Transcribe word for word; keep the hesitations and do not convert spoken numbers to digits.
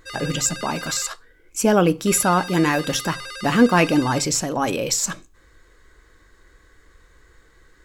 yhdessä paikassa. Siellä oli kisaa ja näytöstä vähän kaikenlaisissa lajeissa.